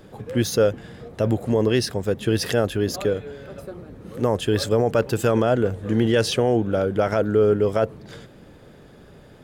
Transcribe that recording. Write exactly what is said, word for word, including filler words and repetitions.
Beaucoup plus, euh, t'as beaucoup moins de risques en fait. Tu risques rien, tu risques... Euh, non, tu risques vraiment pas de te faire mal. L'humiliation ou la, la, le, le rat...